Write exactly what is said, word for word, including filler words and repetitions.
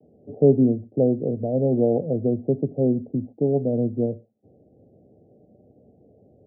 the Serbians played a minor role as a secretary to store manager